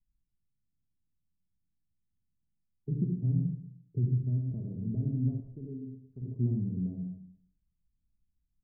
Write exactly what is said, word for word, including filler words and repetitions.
Peki şans, peki şans kavramı. Ben rastgele çok kullanmıyorum bazen.